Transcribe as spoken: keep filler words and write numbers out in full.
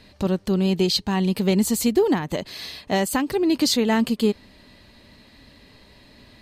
පොරොත්තුනේ දේශපාලනික වෙනස සිදු වුණාද? සංක්‍රමණික ශ්‍රී ලාංකිකයේ